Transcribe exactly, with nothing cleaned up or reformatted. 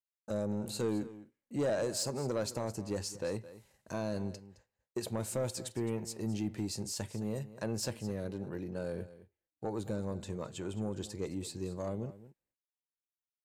Um, so yeah, it's something that I started yesterday, and it's my first experience in G P since second year. And in second year, I didn't really know what was going on too much. It was more just to get used to the environment.